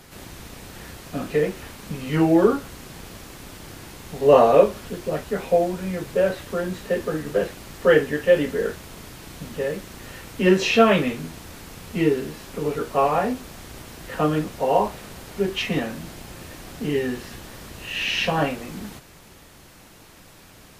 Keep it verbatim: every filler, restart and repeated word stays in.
Okay? Your love, just like you're holding your best friend's te or your best friend, your teddy bear, okay, is shining, is the letter I coming off the chin, is shining.